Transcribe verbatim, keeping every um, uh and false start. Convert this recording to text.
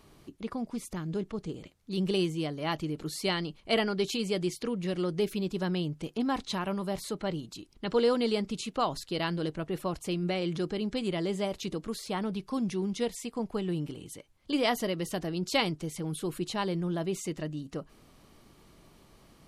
riconquistando il potere. Gli inglesi, alleati dei prussiani, erano decisi a distruggerlo definitivamente e marciarono verso Parigi. Napoleone li anticipò, schierando le proprie forze in Belgio per impedire all'esercito prussiano di congiungersi con quello inglese. L'idea sarebbe stata vincente se un suo ufficiale non l'avesse tradito.